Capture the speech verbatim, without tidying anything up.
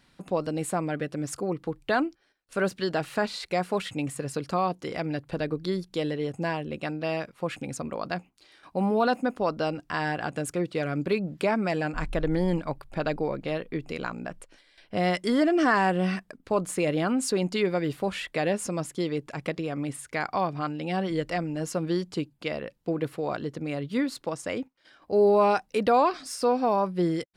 Podden i samarbete med Skolporten för att sprida färska forskningsresultat i ämnet pedagogik eller i ett närliggande forskningsområde. Och målet med podden är att den ska utgöra en brygga mellan akademin och pedagoger ute i landet. I den här poddserien så intervjuar vi forskare som har skrivit akademiska avhandlingar i ett ämne som vi tycker borde få lite mer ljus på sig. Och idag så har vi